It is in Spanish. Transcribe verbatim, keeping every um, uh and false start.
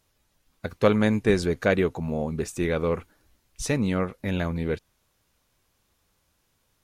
Actualmente es becario como investigador senior en la Universidad.